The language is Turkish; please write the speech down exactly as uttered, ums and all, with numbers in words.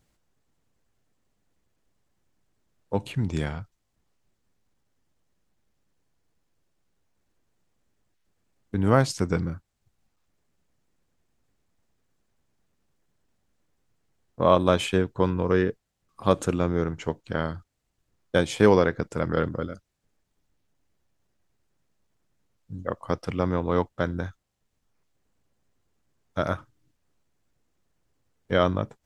O kimdi ya? Üniversitede mi? Vallahi Şevko'nun orayı hatırlamıyorum çok ya. Yani şey olarak hatırlamıyorum böyle. Yok hatırlamıyorum, o yok bende. Aa, ya anlat.